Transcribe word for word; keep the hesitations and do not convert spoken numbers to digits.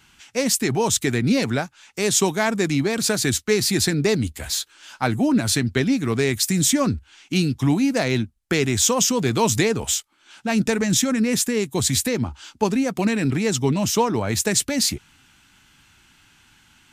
Este bosque de niebla es hogar de diversas especies endémicas, algunas en peligro de extinción, incluida el perezoso de dos dedos. La intervención en este ecosistema podría poner en riesgo no solo a esta especie,